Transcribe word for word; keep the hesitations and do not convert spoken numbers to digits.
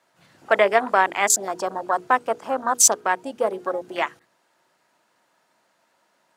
Pedagang B N S sengaja membuat paket hemat serba tiga ribu rupiah.